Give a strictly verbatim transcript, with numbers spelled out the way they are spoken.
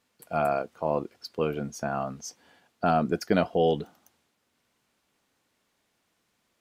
uh, called Explosion Sounds um, that's going to hold